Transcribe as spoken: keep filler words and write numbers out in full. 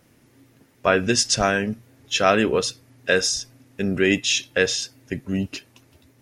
By this time Charlie was as enraged as the Greek.